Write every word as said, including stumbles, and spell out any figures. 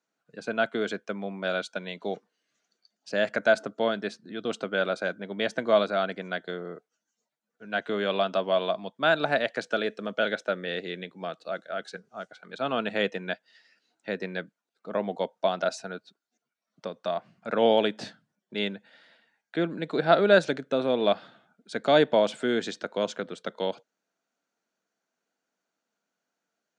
ja se näkyy sitten mun mielestä niin kuin, se ehkä tästä pointista jutusta vielä se, että niin kuin miesten kohdalla se ainakin näkyy, näkyy jollain tavalla, mutta mä en lähde ehkä sitä liittämään pelkästään miehiin, niin kuin mä aikaisemmin sanoin, niin heitin ne, heitin ne romukoppaan tässä nyt tota, roolit, niin kyllä niin kuin ihan yleiselläkin tasolla se kaipaus fyysistä kosketusta kohtaan